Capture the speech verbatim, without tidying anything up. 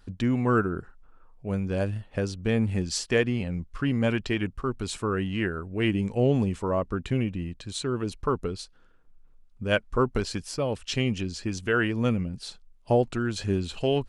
do murder when that has been his steady and premeditated purpose for a year, waiting only for opportunity to serve his purpose, that purpose itself changes his very lineaments, alters his whole